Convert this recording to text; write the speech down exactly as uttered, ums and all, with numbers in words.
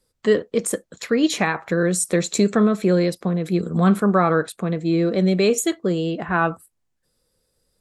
the it's three chapters. There's two from Ophelia's point of view and one from Broderick's point of view. And they basically have